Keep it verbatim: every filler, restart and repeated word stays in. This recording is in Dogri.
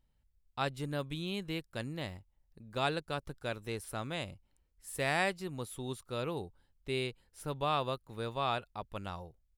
अजनबियें दे कन्नै गल्ल-कत्थ करदे समें सैह्‌ज मसूस करो ते सभावक व्यहार अपनाओ।